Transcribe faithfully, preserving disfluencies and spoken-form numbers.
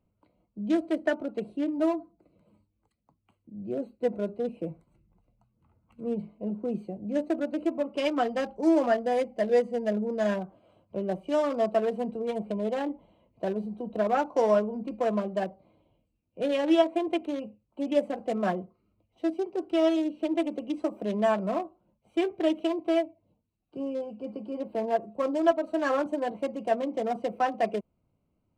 Dios te está protegiendo. Dios te protege. Mira, el juicio. Dios te protege porque hay maldad. Hubo maldad tal vez en alguna relación o tal vez en tu vida en general. Tal vez en tu trabajo o algún tipo de maldad. Eh, había gente que quería hacerte mal. Yo siento que hay gente que te quiso frenar, ¿no? Siempre hay gente que, que te quiere frenar. Cuando una persona avanza energéticamente no hace falta que